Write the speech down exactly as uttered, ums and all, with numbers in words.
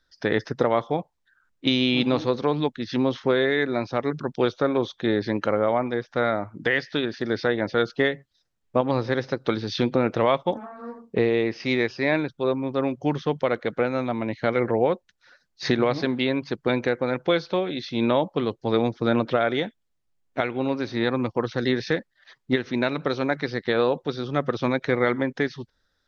este, este trabajo. Y Ujú. nosotros lo que hicimos fue lanzarle propuesta a los que se encargaban de esta, de esto y decirles, oigan, ¿sabes qué? Vamos a hacer esta actualización con el trabajo. Eh, si desean, les podemos dar un curso para que aprendan a manejar el robot. Si lo hacen Ujú. bien, se pueden quedar con el puesto y si no, pues los podemos poner en otra área. Algunos decidieron mejor salirse y al final la persona que se quedó, pues es una persona que realmente su